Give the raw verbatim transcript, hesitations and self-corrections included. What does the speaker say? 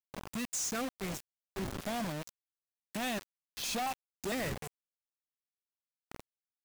did selfies with cameras and shot dead